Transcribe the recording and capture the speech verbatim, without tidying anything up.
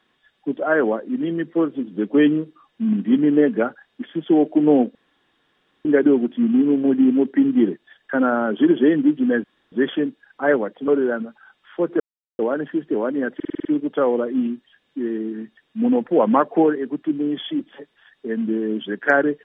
kuti aiwa inimi politics dzekwenyu ndimi mega isisiwo kuno ingadiwe kuti inimi mudi mupindire kana zviri zveindigenization aiwa tinorerana forty-one fifty-one yatiri kutaura iyi e, munopuwa makore ekuti muisvitse ende zvekare